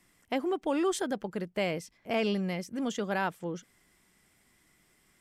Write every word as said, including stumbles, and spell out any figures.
Έχουμε πολλούς ανταποκριτές Έλληνες δημοσιογράφους.